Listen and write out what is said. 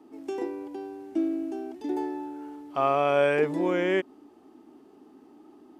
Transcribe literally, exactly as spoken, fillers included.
I've waited.